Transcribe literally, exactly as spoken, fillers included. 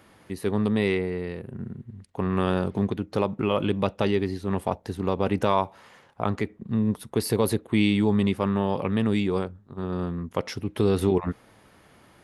Sì, secondo me, mh, con eh, comunque tutte la- la- le battaglie che si sono fatte sulla parità, anche mh, su queste cose qui gli uomini fanno, almeno io, eh, ehm, faccio tutto da solo.